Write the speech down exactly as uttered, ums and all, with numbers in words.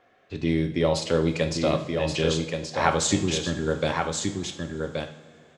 to do the All-Star Weekend stuff, the All-Star Weekend stuff, have a super sprinter event, have a super sprinter event.